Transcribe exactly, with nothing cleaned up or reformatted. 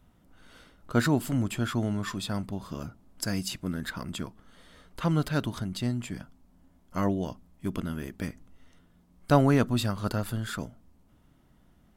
可是我父母却说我们属相不合，在一起不能长久，他们的态度很坚决，而我又不能违背，但我也不想和他分手。